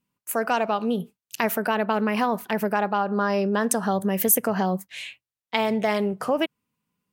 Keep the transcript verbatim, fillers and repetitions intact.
forgot about me. I forgot about my health. I forgot about my mental health, my physical health. And then COVID